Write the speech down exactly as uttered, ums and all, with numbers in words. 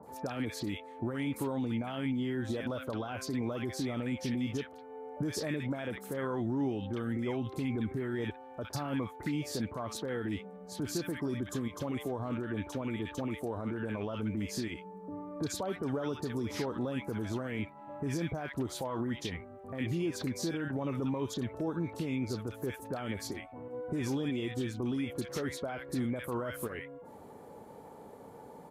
dynasty, reigned for only nine years yet left a lasting legacy on ancient Egypt. This enigmatic pharaoh ruled during the Old Kingdom period, a time of peace and prosperity, specifically between twenty-four twenty to twenty-four eleven B C. Despite the relatively short length of his reign, his impact was far-reaching, and he is considered one of the most important kings of the fifth dynasty. His lineage is believed to trace back to Neferefre,